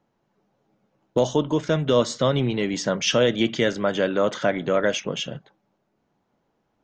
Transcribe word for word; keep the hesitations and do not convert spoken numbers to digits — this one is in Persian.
با خود گفتم داستانی می نویسم، شاید یکی از مجلات خریدارش باشد.